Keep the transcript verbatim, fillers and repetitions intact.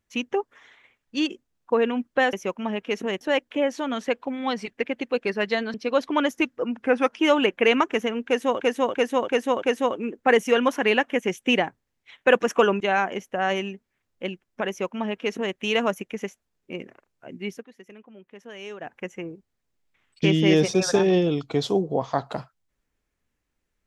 y cogen un pedazo como de queso, de eso de queso, no sé cómo decirte qué tipo de queso allá no llegó, es como un tipo, un queso aquí doble crema, que es un queso, queso, queso, queso, queso mm, parecido al mozzarella que se estira, pero pues Colombia está el, el parecido como de queso de tiras o así que se, es- eh, he visto que ustedes tienen como un queso de hebra que se, que se Sí, ese es deshenebra. el queso Oaxaca.